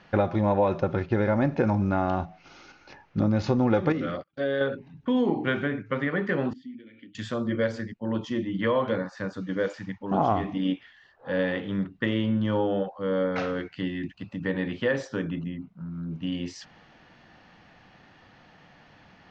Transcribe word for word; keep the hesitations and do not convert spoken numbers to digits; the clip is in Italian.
è la prima volta perché veramente non, non ne so nulla. Poi Allora, eh, tu pre- pre- praticamente consideri che ci sono diverse tipologie di yoga, nel senso diverse tipologie ah, di eh, impegno eh, che, che ti viene richiesto e di, di, mh, di